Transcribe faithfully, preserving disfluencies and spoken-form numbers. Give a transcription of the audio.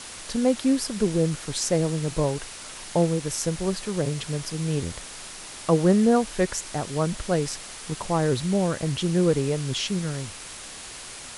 To make use of the wind for sailing a boat, only the simplest arrangements are needed. A windmill fixed at one place requires more ingenuity and machinery.